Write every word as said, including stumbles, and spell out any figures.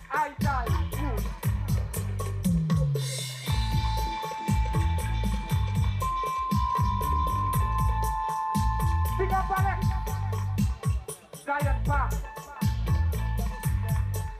Ai dai, uh. Big up Alex. Giant Park.